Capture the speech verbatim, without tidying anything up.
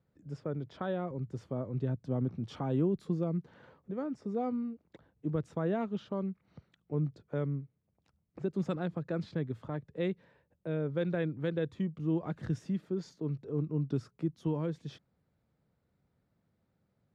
das war eine Chaya und das war und die hat, war mit einem Chayo zusammen. Und die waren zusammen über zwei Jahre schon. Und ähm, sie hat uns dann einfach ganz schnell gefragt, ey, äh, wenn, dein, wenn der Typ so aggressiv ist und, und, und es geht so häuslich